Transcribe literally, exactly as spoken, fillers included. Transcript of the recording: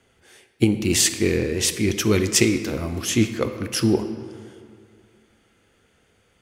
indisk spiritualitet og musik og kultur.